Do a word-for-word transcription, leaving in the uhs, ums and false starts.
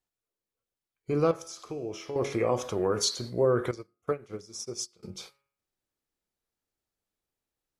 He left school shortly afterwards to work as a printer's assistant.